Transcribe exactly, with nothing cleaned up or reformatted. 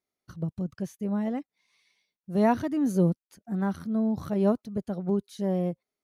בפודקאסטים האלה. ויחד עם זאת, אנחנו חיות בתרבות